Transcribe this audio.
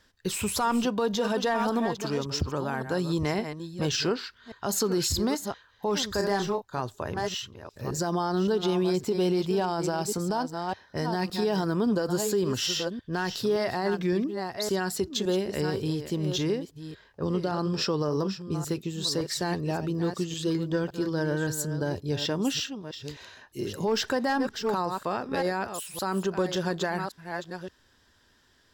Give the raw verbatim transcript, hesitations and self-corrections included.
E, Susamcı bacı Hacer Hanım oturuyormuş buralarda, yine meşhur. Asıl ismi Hoşkadem Kalfa'ymış. E, zamanında Cemiyeti Belediye Azasından e, Nakiye Hanım'ın dadısıymış. Nakiye Ergün, siyasetçi ve e, eğitimci. E, onu da anmış olalım. bin sekiz yüz seksen ile bin dokuz yüz elli dört yıllar arasında yaşamış. E, Hoşkadem Kalfa veya Susamcı bacı Hacer